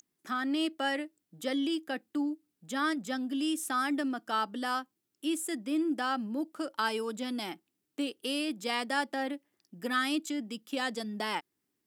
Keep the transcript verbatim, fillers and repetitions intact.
थाह्‌नें पर जल्लीकट्टू जां जंगली सांढ मकाबला इस दिन दा मुक्ख आयोजन ऐ ते एह् जैदातर ग्राएं च दिक्खेआ जंदा ऐ।